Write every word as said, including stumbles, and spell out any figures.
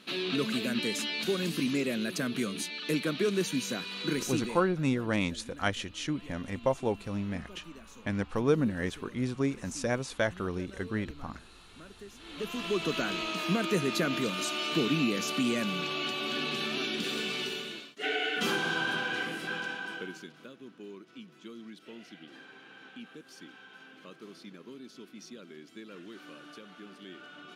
Los gigantes ponen primera en la Champions. El campeón de Suiza recibe... It was accordingly arranged that I should shoot him a buffalo killing match, and the preliminaries were easily and satisfactorily agreed upon. De Fútbol Total, Martes de Champions, por E S P N. Presentado por Enjoy Responsibly y Pepsi, patrocinadores oficiales de la UEFA Champions League.